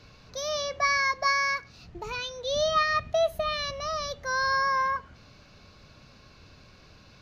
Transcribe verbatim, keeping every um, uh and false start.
के बाबा भंगिया पिसने को